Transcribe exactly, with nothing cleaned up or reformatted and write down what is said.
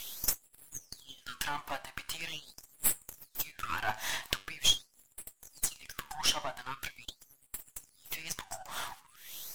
Trampa debitiranje investitora, tu bivši predsjednik pokušava da napravi Facebooku